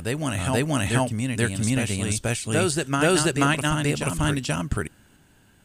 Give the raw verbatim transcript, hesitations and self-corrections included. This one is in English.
They want to help. Uh, they want to help community, their community, and especially, and especially those that might those not, that be, might not be able to find a job pretty.